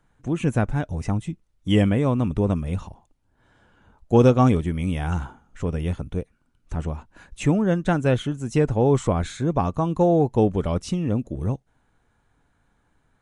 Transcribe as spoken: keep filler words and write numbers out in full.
不是在拍偶像剧，也没有那么多的美好。郭德纲有句名言啊，说的也很对。他说穷人站在十字街头耍十把钢钩，勾不着亲人骨肉。